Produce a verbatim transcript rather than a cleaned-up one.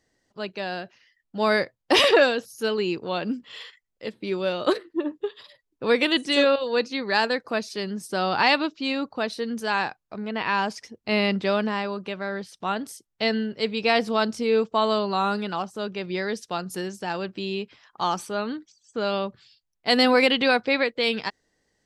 like a more silly one, if you will. We're gonna do would you rather questions. So I have a few questions that I'm gonna ask, and Joe and I will give our response. And if you guys want to follow along and also give your responses, that would be awesome. So, and then we're gonna do our favorite thing.